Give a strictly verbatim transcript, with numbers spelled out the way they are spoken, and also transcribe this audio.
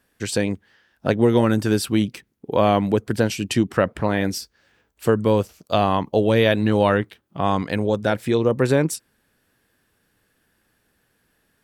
interesting. Like we're going into this week um, with potentially two prep plans for both um, away at Newark um, and what that field represents.